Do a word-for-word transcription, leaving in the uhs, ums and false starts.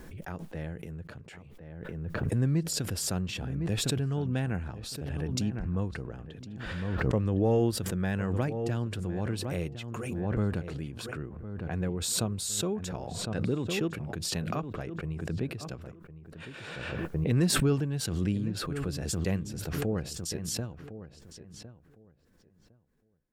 out there in the country. There in the country. In the midst of the sunshine, the there stood an old manor house that had a deep moat around it. From the walls of the manor right down to the water's edge, great burdock leaves grew, and there were some so tall that little children could stand upright beneath the biggest of them. In this wilderness of leaves, which was as dense as the forests itself,